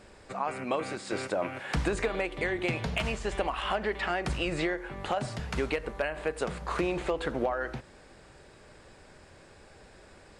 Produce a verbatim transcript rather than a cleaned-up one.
Osmosis system. This is going to make irrigating any system a hundred times easier, plus you'll get the benefits of clean filtered water